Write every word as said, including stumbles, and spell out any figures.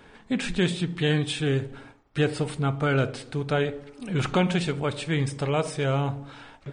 i trzydzieści pięć pieców na pelet. Tutaj już kończy się właściwie instalacja